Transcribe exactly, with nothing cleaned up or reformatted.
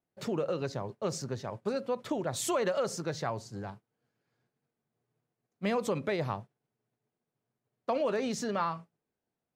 吐了二个小二十个小时，不是说吐了，睡了二十个小时啊，没有准备好，懂我的意思吗？